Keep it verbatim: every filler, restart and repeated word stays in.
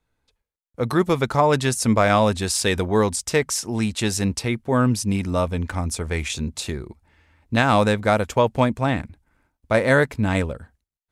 A group of ecologists and biologists say the world's ticks, leeches, and tapeworms need love and conservation too. Now they've got a twelve-point plan. By Eric Neiler.